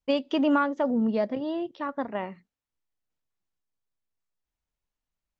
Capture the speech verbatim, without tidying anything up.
देख के दिमाग सा घूम गया था, ये क्या कर रहा है।